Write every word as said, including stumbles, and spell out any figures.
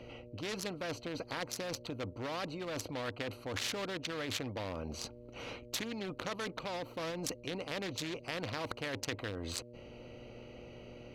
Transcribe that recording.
gives investors access to the broad U S market for shorter duration bonds. Two new covered call funds in energy and healthcare tickers.